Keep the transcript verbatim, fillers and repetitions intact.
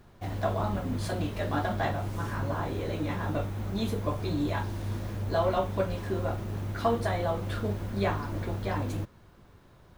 แต่ว่ามันสนิทกันมาตั้งแต่แบบมหาลัยอะไรเงี้ยค่ะแบบยี่สิบกว่าปีอะแล้วแล้วคนนี้คือแบบเข้าใจเราทุกอย่างทุกอย่างจริง